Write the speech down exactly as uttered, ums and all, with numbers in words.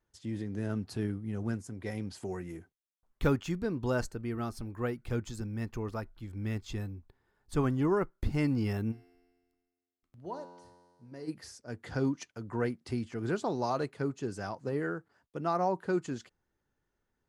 using them to, you know, win some games for you. Coach, you've been blessed to be around some great coaches and mentors like you've mentioned. So in your opinion, what makes a coach a great teacher? Because there's a lot of coaches out there, but not all coaches